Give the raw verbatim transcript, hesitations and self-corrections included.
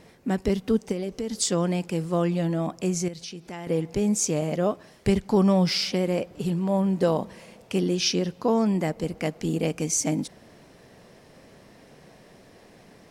ma per tutte le persone che vogliono esercitare il pensiero per conoscere il mondo che le circonda, per capire che senso